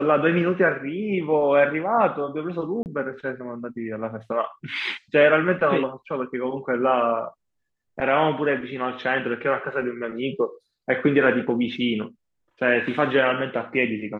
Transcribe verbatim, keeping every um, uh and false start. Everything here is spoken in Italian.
là due minuti arrivo, è arrivato, abbiamo preso l'Uber e cioè, siamo andati alla festa là. Cioè, realmente non lo Sì. faccio perché comunque là eravamo pure vicino al centro, perché ero a casa di un mio amico e quindi era tipo vicino. Cioè, si fa generalmente a piedi, si